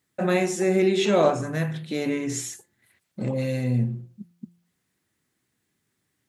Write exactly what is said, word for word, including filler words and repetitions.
mais é, religiosa, né? Porque eles